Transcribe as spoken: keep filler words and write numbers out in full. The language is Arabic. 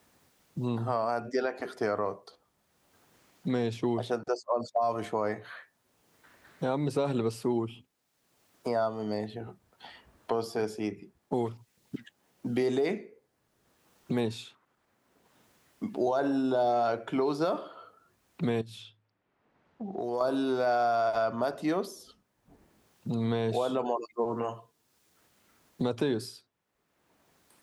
مم. اه هدي لك اختيارات ماشي قول. عشان ده سؤال صعب شوية. يا عم سهل بس قول. يا عم ماشي. بص يا سيدي، قول. بيليه ماشي. ولا كلوزا ماشي. ولا ماتيوس ماشي. ولا مارادونا؟ ماتيوس.